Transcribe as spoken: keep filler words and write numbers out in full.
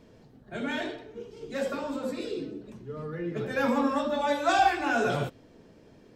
Amén. Ya estamos así. El teléfono no te va a ayudar en nada.